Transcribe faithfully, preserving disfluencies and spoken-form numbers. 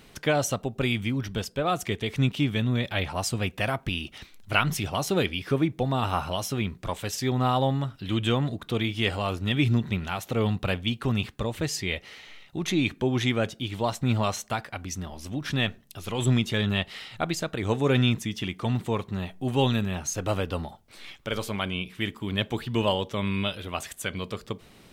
sa popri výučbe speváckej techniky venuje aj hlasovej terapii. V rámci hlasovej výchovy pomáha hlasovým profesionálom, ľuďom, u ktorých je hlas nevyhnutným nástrojom pre výkon ich profesie. Učí ich používať ich vlastný hlas tak, aby znel zvučne, zrozumiteľne, aby sa pri hovorení cítili komfortne, uvoľnené a sebavedomo. Preto som ani chvíľku nepochyboval o tom, že vás chcem do tohto